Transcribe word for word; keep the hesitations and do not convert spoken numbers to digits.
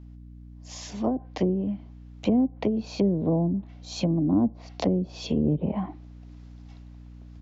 Сваты, пятый сезон, семнадцатая серия.